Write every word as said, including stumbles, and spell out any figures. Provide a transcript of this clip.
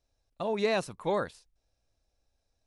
Oh, yes, of course.